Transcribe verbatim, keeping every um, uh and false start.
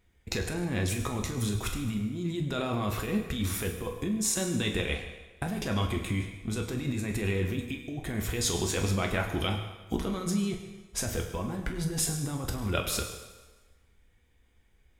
Avec le temps, à ce compte-là vous a coûté des milliers de dollars en frais, puis vous ne faites pas une scène d'intérêt. Avec la Banque Q, vous obtenez des intérêts élevés et aucun frais sur vos services bancaires courants. Autrement dit, ça fait pas mal plus de scènes dans votre enveloppe, ça.